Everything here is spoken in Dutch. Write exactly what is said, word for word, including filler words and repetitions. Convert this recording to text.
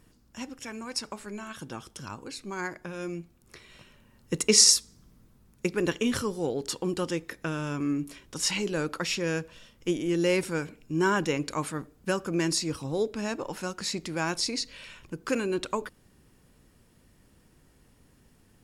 Heb ik daar nooit zo over nagedacht trouwens. Maar um, het is... Ik ben erin gerold omdat ik... Um, dat is heel leuk als je in je leven nadenkt over welke mensen je geholpen hebben of welke situaties. Dan kunnen het ook